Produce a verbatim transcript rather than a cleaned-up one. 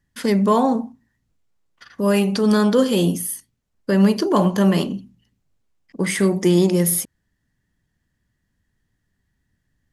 Foi bom? Foi do Nando Reis. Foi muito bom também. O show dele, assim.